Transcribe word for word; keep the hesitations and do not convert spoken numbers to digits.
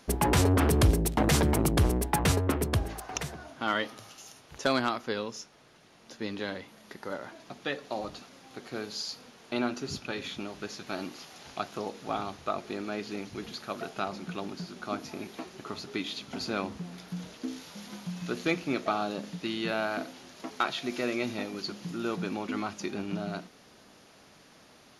Harry, tell me how it feels to be in Jerry Caguera. A bit odd, because in anticipation of this event I thought, wow, that would be amazing, we've just covered a thousand kilometres of kiting across the beach to Brazil. But thinking about it, the uh, actually getting in here was a little bit more dramatic than uh,